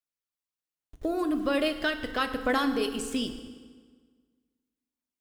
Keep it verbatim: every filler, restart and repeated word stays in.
हून बड़े घट्ट घट्ट पढ़ांदे इस्सी